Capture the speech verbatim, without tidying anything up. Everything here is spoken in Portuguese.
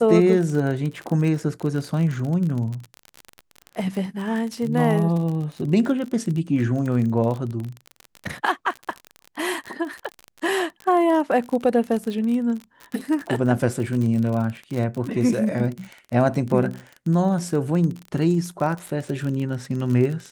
todo. tristeza a gente comer essas coisas só em junho. É verdade, né? Nossa, bem que eu já percebi que junho eu engordo. Ai, é é culpa da festa junina? Culpa na festa junina, eu acho que é, porque isso é, é uma temporada. Nossa, eu vou em três, quatro festas juninas assim no mês.